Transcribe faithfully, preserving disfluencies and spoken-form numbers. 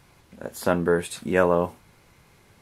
that sunburst yellow.